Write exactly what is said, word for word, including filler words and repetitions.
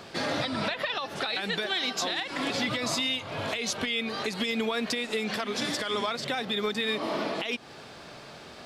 And Becherovka, is and it really Czech? Oh, as you can see, it's been, it's been invented in Karlovarska, it's been invented in eight